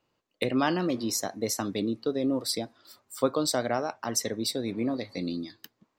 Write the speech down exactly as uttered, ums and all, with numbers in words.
Hermana melliza de San Benito de Nursia, fue consagrada al servicio divino desde niña.